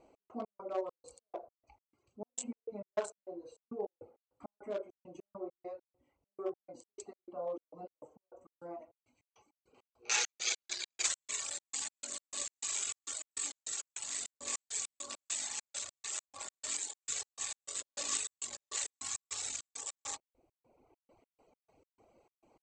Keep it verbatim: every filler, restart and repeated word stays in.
twenty-one dollars a step. Once you make the investment in the stool, contractors can generally get anywhere between six to eight dollars a linear foot for granite.